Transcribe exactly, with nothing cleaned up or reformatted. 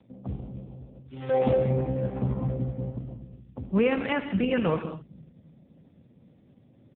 V M S Belos.